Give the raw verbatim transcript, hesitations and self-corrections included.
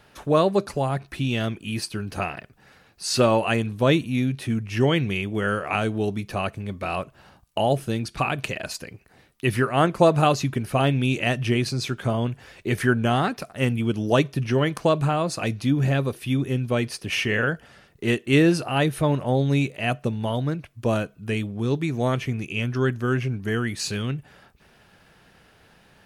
twelve o'clock p.m. Eastern Time. So I invite you to join me where I will be talking about all things podcasting. If you're on Clubhouse, you can find me at Jason Sircone. If you're not, and you would like to join Clubhouse, I do have a few invites to share. It is iPhone only at the moment, but they will be launching the Android version very soon.